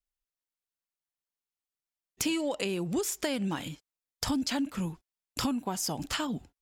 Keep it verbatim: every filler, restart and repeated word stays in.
ที โอ เอ วูสเตนใหม่ทนชั้นครูทนกว่าสองเท่า